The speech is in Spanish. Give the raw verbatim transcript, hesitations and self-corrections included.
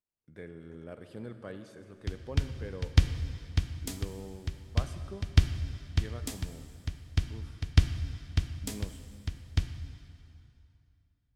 de la región del país es lo que le ponen, pero lo básico lleva como uf, unos